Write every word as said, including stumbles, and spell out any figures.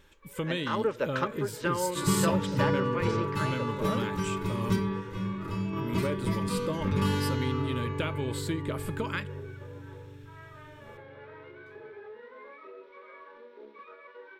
For me, out of the uh, comfort it's, zone, it's self-sacrificing kind of match. Um, I mean, where does one start with this? I mean, you know, Davor Suker, I forgot actually.